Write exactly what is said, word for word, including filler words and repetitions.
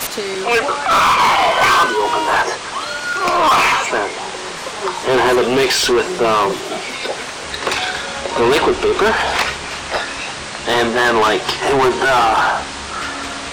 two, one. Open that. And have it mixed with um, the liquid paper. And then, like, it would, uh,